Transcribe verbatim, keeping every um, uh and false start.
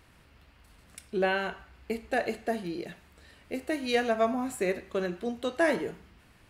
la, esta, estas guías. Estas guías las vamos a hacer con el punto tallo.